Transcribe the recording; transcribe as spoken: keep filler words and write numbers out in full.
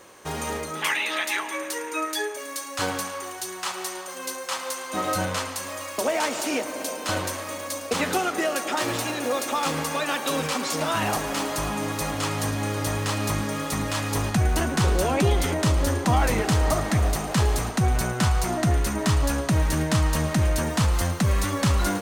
The way I see it, if you're gonna build a time machine into a car, why not do it from style? I'm DeLorean? The party is perfect.